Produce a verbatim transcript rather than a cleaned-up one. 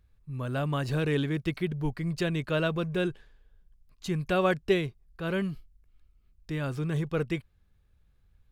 मला माझ्या railway ticket बुकिंगच्या निकालाबद्दल चिंता वाटतेय कारण ते अजूनही प्रतीक्ष